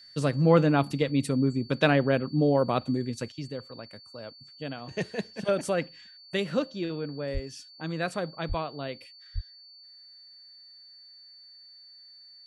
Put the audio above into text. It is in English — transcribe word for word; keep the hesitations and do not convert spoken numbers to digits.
was like more than enough to get me to a movie. But then I read more about the movie. It's like, he's there for like a clip, you know? So it's like, they hook you in ways. I mean, that's why I bought like,